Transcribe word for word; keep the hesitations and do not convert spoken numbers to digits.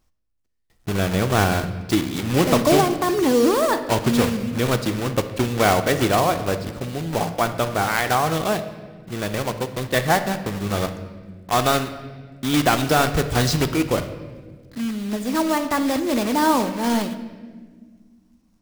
Thì là nếu mà chị muốn tập trung, quan tâm nữa. Ồ, cái chỗ, nếu mà chị muốn tập trung vào cái gì đó ấy, và chị không muốn bỏ quan tâm vào ai đó nữa ấy. Như là nếu mà có con trai khác á, cùng là 어, 난 이 남자한테 관심을 끌 거야. Ừ, mình sẽ không quan tâm đến người này nữa đâu. Rồi.